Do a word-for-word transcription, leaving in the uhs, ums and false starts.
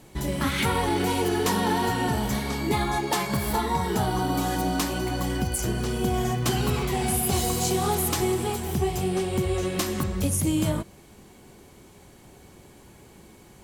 It's the